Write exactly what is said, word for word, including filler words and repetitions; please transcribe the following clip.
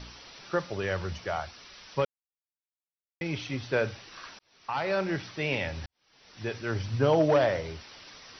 cripple the average guy. But she said, I understand that there's no way